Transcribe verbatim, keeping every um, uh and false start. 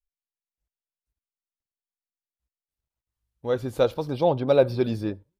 Ouais, c'est ça. Je pense que les gens ont du mal à visualiser.